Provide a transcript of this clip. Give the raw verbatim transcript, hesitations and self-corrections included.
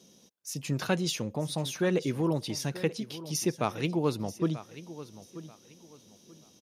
C'est une tradition consensuelle et volontiers syncrétique qui sépare rigoureusement politique